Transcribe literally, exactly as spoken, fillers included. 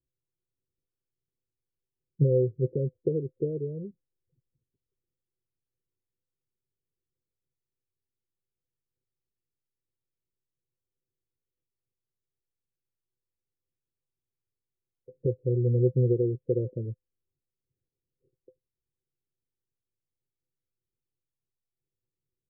آه، وكان تستاهل السعر يعني. بس اللي أنا لازم أجربه الصراحة ده.